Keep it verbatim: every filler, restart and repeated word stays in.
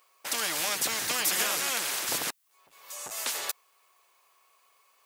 Three, one, two, three, together.